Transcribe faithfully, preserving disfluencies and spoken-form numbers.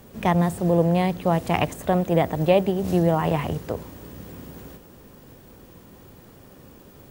karena sebelumnya cuaca ekstrem tidak terjadi di wilayah itu.